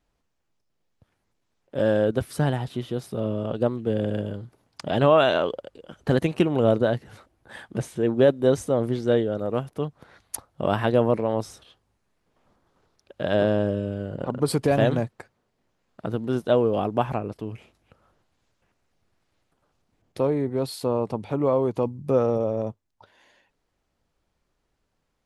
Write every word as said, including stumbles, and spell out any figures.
آه، ده في سهل حشيش يا اسطى، جنب يعني هو ثلاثين كيلو من الغردقة كده. بس بجد يا اسطى مفيش زيه، انا روحته. هو حاجة بره مصر. أه... هتبسط يعني فاهم. هناك؟ هتتبسط قوي وعلى البحر على طول. طيب يس، طب حلو قوي. طب آه،